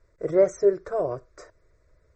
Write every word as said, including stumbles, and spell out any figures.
resultat